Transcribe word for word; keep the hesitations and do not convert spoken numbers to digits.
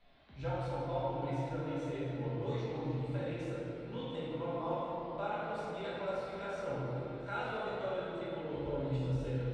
Já o São Paulo precisa vencer por dois gols de diferença no tempo normal para conseguir a classificação. Caso a vitória do tricolor paulista seja